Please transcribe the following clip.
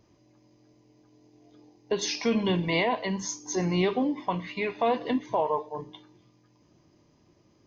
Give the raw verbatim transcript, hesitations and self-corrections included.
Es stünde mehr Inszenierung von Vielfalt im Vordergrund.